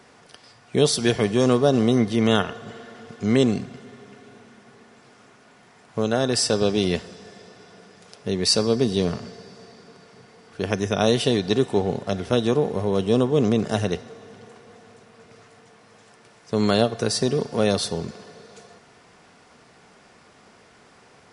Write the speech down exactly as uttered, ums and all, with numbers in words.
يصبح جنبا من جماع. من هنا للسببية أي بسبب الجماع. في حديث عائشة يدركه الفجر وهو جنب من أهله ثم يغتسل ويصوم.